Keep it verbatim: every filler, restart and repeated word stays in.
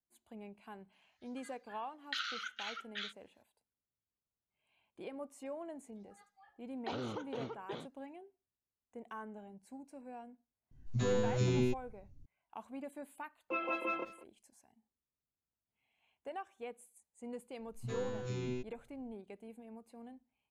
bringen kann in dieser grauenhaft gespaltenen Gesellschaft. Die Emotionen sind es, die die Menschen wieder dazu bringen, den anderen zuzuhören und in weiterer Folge auch wieder für Fakten aufnahmefähig zu sein. Denn auch jetzt sind es die Emotionen, jedoch die negativen Emotionen,